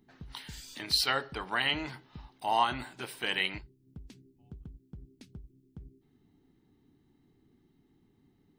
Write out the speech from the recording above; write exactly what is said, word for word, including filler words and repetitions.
Insert the ring on the fitting.